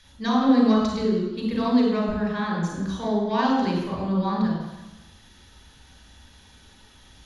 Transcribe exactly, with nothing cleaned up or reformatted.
Not knowing what to do, he could only rub her hands and call wildly for Onawandah.